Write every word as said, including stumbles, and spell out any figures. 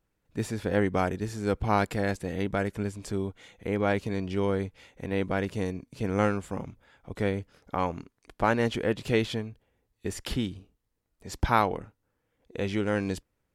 This is for everybody. This is a podcast that everybody can listen to, everybody can enjoy, and everybody can, can learn from. Okay? Um, financial education is key. It's power. As you learn this